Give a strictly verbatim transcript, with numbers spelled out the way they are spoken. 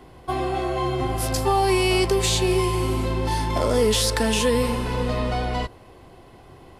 В твоїй душі лиш скажи.